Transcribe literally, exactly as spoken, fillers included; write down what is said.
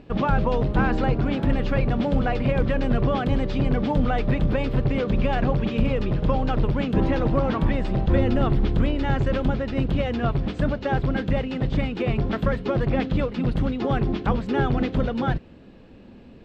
The Bible, eyes like green penetrating the moonlight, hair done in a bun, energy in the room like Big Bang for theory. God hoping you hear me, phone out the ring to tell the world I'm busy. Fair enough, green eyes said her mother didn't care enough. Sympathize when her daddy in the chain gang. Her first brother got killed, he was twenty-one. I was nine when they put Lamont